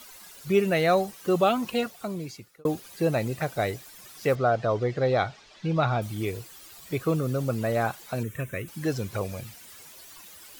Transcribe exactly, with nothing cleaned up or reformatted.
बिरनायाव गोबां खेब आंनि सिटखौ जोनायनि थाखाय जेब्ला दावबायग्राया निमाहा बियो, बेखौ नुनो मोननाया आंनि थाखाय गोजोनथावमोन।